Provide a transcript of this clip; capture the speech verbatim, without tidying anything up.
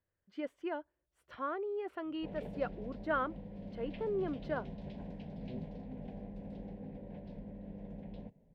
राज्यस्य स्थानीयसङ्गीतस्य ऊर्जां, चैतन्यं च